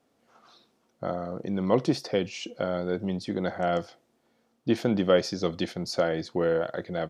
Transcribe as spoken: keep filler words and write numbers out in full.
Uh, in the multi-stage, uh, that means you're going to have different devices of different size, where I can have